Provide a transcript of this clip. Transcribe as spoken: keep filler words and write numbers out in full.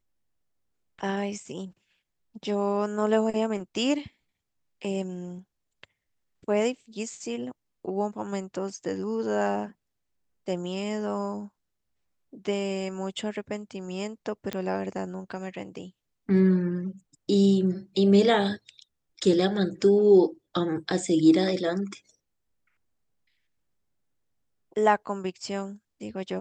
Ay, sí, yo no le voy a mentir. em, Fue difícil, hubo momentos de duda, de miedo, de mucho arrepentimiento, pero la verdad nunca me rendí. Mm, y, y Mela, ¿qué la mantuvo am, a seguir adelante? La convicción, digo yo,